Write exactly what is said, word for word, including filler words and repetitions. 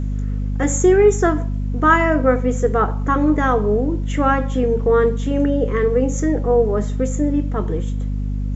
A series of biographies about Tang Da Wu, Chua Gim Guan Jimmy and Winston Oh was recently published.